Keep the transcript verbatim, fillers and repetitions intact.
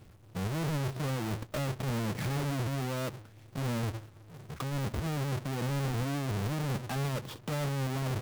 And we're going to start with us and like how you grew up, you know, going to prison for a number of years, getting out, starting your life